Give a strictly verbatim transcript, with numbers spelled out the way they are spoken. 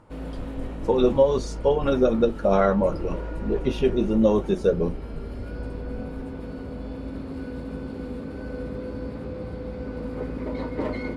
For the most owners of the car model, the issue is noticeable.